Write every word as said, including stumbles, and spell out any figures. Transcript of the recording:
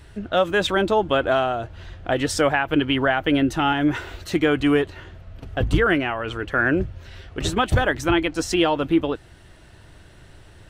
of this rental, but uh, I just so happened to be wrapping in time to go do it a during hours return, which is much better because then I get to see all the people